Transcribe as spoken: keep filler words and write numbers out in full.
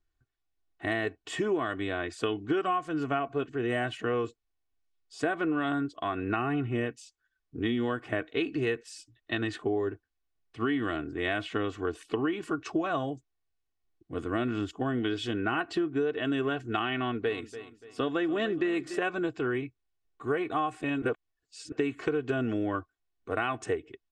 had two R B Is. So good offensive output for the Astros. Seven runs on nine hits. New York had eight hits, and they scored three runs. The Astros were three for twelve with the runners in scoring position. Not too good, and they left nine on base. So they win big, seven to three. Great offense. They could have done more, but I'll take it.